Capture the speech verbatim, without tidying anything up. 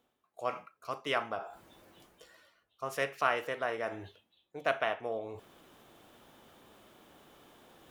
คนเขาเตรียมแบบเขาเซตไฟเซตอะไรกันตั้งแต่แปดโมง